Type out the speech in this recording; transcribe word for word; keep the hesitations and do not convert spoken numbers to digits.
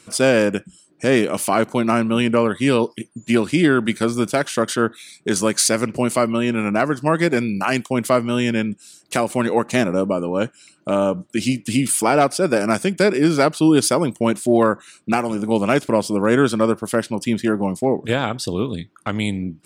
said, hey, a five point nine million dollars deal, deal here because the tax structure is like seven point five million dollars in an average market and nine point five million dollars in California or Canada, by the way. Uh, he he flat out said that. And I think that is absolutely a selling point for not only the Golden Knights, but also the Raiders and other professional teams here going forward. Yeah, absolutely. I mean,